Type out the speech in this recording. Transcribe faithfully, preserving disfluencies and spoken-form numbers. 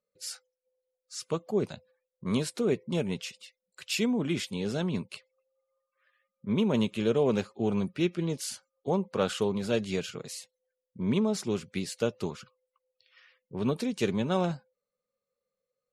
Спокойно, не стоит нервничать. К чему лишние заминки? Мимо никелированных урн пепельниц он прошел, не задерживаясь. Мимо службиста тоже. Внутри терминала